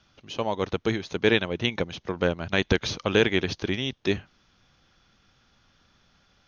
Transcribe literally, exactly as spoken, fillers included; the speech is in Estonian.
mis omakorda põhjustab erinevaid hingamisprobleeme, näiteks allergilist riniiti,